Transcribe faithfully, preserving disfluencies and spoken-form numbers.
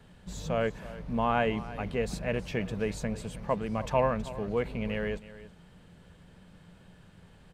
So my, I guess, attitude to these things is probably my tolerance for working in areas